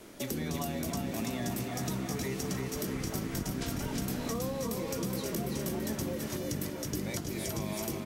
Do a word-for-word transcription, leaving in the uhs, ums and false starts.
You feel like one of your